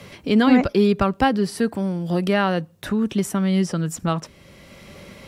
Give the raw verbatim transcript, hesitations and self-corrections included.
Et non, ouais. il, et il parle pas de ceux qu'on regarde toutes les cinq minutes sur notre smartphone.